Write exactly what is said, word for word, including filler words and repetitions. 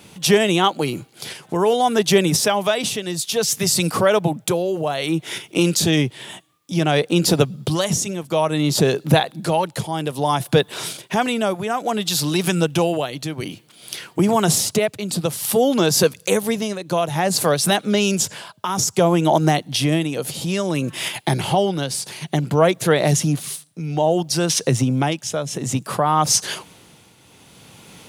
journey, aren't we? We're all on the journey. Salvation is just this incredible doorway into, you know, into the blessing of God and into that God kind of life. But how many know we don't want to just live in the doorway, do we? We want to step into the fullness of everything that God has for us. And that means us going on that journey of healing and wholeness and breakthrough as he molds us, as he makes us, as he crafts